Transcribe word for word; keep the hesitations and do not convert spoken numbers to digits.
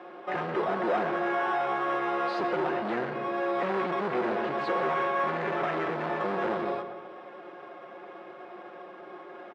doa-doa. Setelahnya, L itu dirakit seolah menyerupai remote control.